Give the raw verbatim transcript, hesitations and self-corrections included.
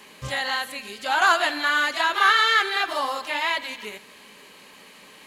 Jala sigi joro benna jaman ne bo ke dide